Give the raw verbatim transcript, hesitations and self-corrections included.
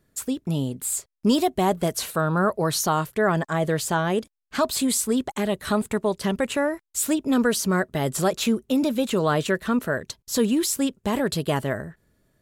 Sleep needs. Need a bed that's firmer or softer on either side? Helps you sleep at a comfortable temperature? Sleep Number Smart Beds let you individualize your comfort so you sleep better together.